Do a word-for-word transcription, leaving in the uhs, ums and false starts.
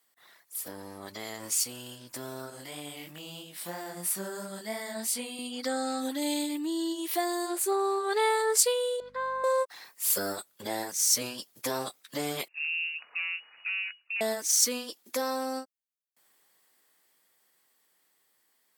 ソレシドレミファソレシドレミファソレシドソレシドレシド